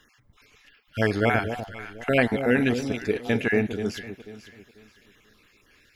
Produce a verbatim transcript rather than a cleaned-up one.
I laughed, trying earnestly to enter into the spirit.